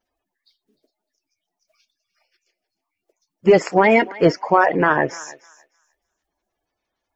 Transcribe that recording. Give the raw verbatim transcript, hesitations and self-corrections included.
This lamp is quite nice.